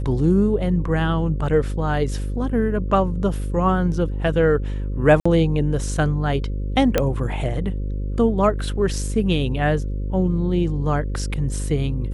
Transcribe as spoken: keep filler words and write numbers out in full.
Blue and brown butterflies fluttered above the fronds of heather, reveling in the sunlight, and overhead the larks were singing as only larks can sing.